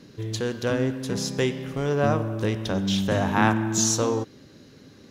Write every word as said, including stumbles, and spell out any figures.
Today to speak without they touch their hats, so